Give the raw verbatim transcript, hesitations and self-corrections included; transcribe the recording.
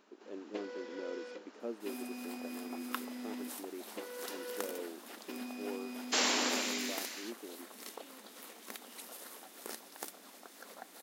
and one thing to note is because there's a difference that now the conference committee, and so for last weekend,